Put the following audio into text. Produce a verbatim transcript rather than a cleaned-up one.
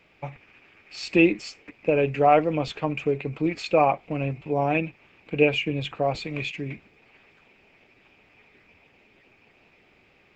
states that a driver must come to a complete stop when a blind pedestrian is crossing a street.